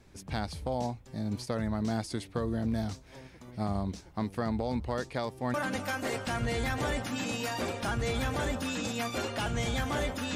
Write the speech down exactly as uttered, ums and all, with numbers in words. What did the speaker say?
this past fall, and I'm starting my master's program now. Um, I'm from Baldwin Park, California.